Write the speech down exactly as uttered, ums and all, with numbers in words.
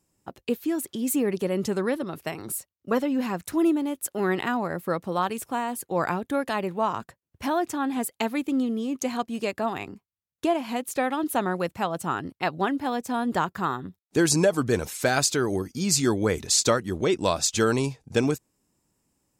it feels easier to get into the rhythm of things. Whether you have twenty minutes or an hour for a Pilates class or outdoor guided walk, Peloton has everything you need to help you get going. Get a head start on summer with Peloton at one peloton dot com. There's never been a faster or easier way to start your weight loss journey than with